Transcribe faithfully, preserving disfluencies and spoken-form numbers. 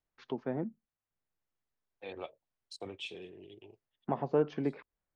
شفته، فاهم؟ إيه لا، ما حصلتش. ما حصلتش ليك